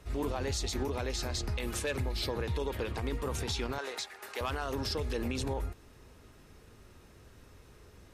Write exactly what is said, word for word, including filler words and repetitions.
burgaleses y burgalesas, enfermos sobre todo, pero también profesionales que van a dar uso del mismo